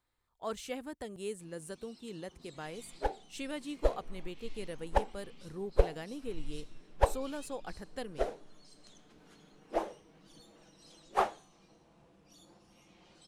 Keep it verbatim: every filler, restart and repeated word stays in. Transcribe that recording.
اور شہوت انگیز لذتوں کی لت کے باعث شیواجی کو اپنے بیٹے کے رویے پر روک لگانے کے لیے سولہ سو اٹھتر میں